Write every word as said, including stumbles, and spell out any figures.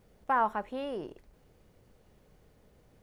เปล่าค่ะพี่